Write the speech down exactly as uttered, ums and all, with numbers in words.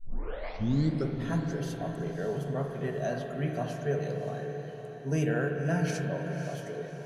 The Patras operator was marketed as Greek Australia Line, later National Greek Australia.